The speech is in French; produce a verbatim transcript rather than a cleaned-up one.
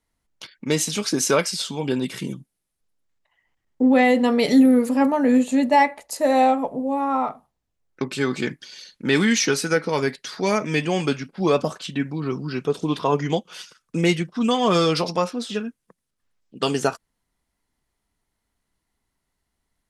Mais c'est sûr que c'est c'est vrai que c'est souvent bien écrit, hein. Ouais, non, mais le, vraiment le jeu d'acteur, waouh. Ok, ok. Mais oui, je suis assez d'accord avec toi. Mais non, bah du coup, à part qu'il est beau, j'avoue, j'ai pas trop d'autres arguments. Mais du coup, non, euh, Georges Brassens, je dirais. Dans mes arts.